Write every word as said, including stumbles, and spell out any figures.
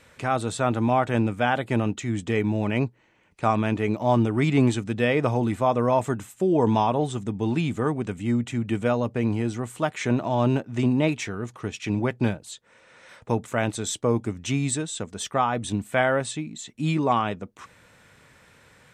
Casa Santa Marta in the Vatican on Tuesday morning. Commenting on the readings of the day, the Holy Father offered four models of the believer with a view to developing his reflection on the nature of Christian witness. Pope Francis spoke of Jesus, of the scribes and Pharisees, Eli the